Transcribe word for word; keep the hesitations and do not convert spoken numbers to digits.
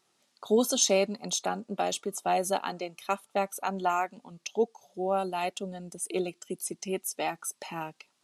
Große Schäden entstanden beispielsweise an den Kraftwerksanlagen und Druckrohrleitungen des Elektrizitätswerks Perg.